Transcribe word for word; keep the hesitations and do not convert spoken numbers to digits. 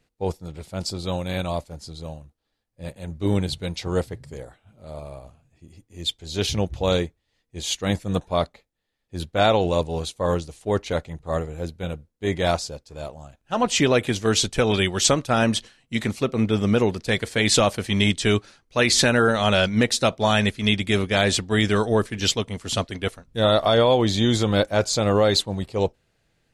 both in the defensive zone and offensive zone. And, and Boone has been terrific there. Uh, he, his positional play, his strength in the puck, his battle level as far as the forechecking part of it has been a big asset to that line. How much do you like his versatility, where sometimes you can flip him to the middle to take a face-off if you need to, play center on a mixed-up line if you need to give guys a breather, or if you're just looking for something different? Yeah, I always use him at, at center ice when we kill a